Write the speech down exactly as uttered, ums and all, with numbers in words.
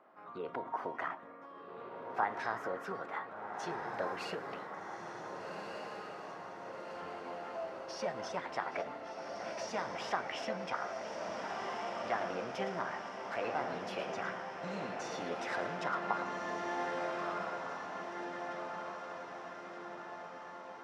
也不枯干，凡他所做的就都顺利。向下扎根，向上生长，让林真儿陪伴您全家一起成长吧。